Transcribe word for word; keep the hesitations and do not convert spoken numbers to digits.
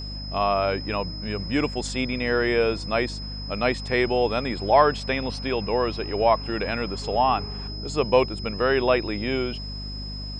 uh, you know, you know, beautiful seating areas, nice, a nice table, then these large stainless steel doors that you walk through to enter the salon. This is a boat that's been very lightly used.